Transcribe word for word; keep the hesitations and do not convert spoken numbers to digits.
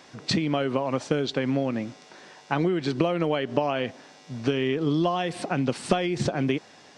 team over on a Thursday morning, and we were just blown away by the life and the faith and the